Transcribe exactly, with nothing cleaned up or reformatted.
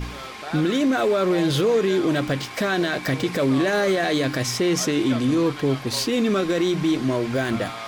Mlima wa Rwenzori unapatikana katika wilaya ya Kasese iliyopo kusini magharibi mwa Uganda.